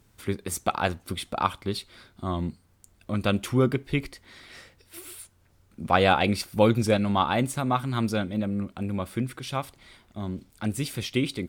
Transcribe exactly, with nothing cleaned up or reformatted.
ist be- also wirklich beachtlich. Ähm, und dann Tour gepickt. War ja eigentlich, wollten sie ja Nummer eins machen, haben sie am Ende an Nummer fünf geschafft. Ähm, an sich verstehe ich den